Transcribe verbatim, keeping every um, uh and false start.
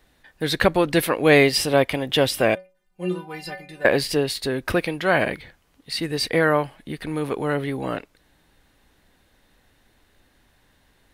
There's a couple of different ways that I can adjust that. One of the ways I can do that is just to click and drag. You see this arrow? You can move it wherever you want.